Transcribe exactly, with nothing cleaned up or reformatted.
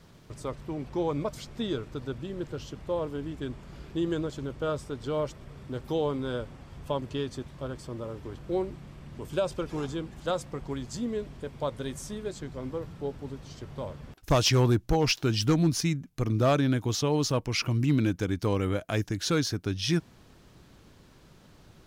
Përcaktuar kohën më të vështirë të dëbimit të shqiptarëve vitin një mijë e nëntëqind e pesëdhjetë e gjashtë në kohën e famkeqit Aleksandar Argoqi. Unë po flas për korrigjim, flas për korrigjimin e padrejtësive që i kanë bërë popullit shqiptar. Tha që hodhi poshtë të çdo mundësi për ndarjen e Kosovës apo shkëmbimin e territoreve. Ai theksoi se të gjithë